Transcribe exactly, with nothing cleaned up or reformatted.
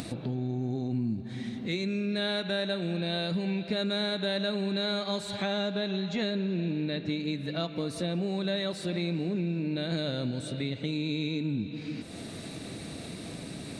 إنا بلوناهم كما بلونا أصحاب الجنة إذ أقسموا ليصرمنها مصبحين